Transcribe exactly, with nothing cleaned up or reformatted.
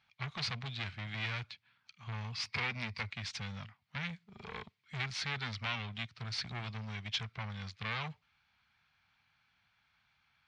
ako sa bude vyvíjať stredný taký scénar. Hej? Je si jeden z málo ľudí, ktorý si uvedomuje vyčerpávanie zdrojov